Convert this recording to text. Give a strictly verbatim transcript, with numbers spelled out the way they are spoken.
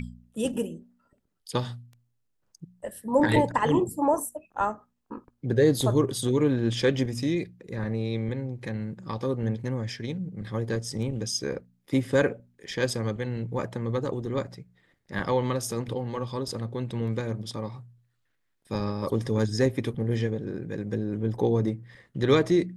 يجري. صح. ممكن يعني التعليم في مصر اه بداية اتفضل. ظهور ظهور الشات جي بي تي، يعني من كان أعتقد من اتنين وعشرين، من حوالي ثلاث سنين. بس في فرق شاسع ما بين وقت ما بدأ ودلوقتي. يعني أول ما أنا استخدمته أول مرة خالص أنا كنت منبهر بصراحة. فقلت هو إزاي في تكنولوجيا بال... بال... بال... بالقوة دي دلوقتي؟